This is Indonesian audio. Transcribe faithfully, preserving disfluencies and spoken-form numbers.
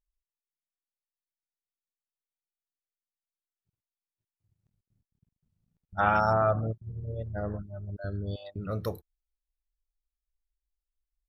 Amin, amin, amin, amin. Untuk